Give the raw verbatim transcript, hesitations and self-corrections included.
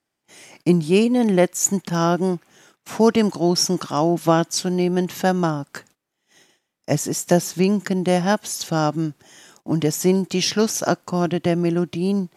in jenen letzten Tagen vor dem großen Grau wahrzunehmen vermag. Es ist das Winken der Herbstfarben und es sind die Schlussakkorde der Melodien,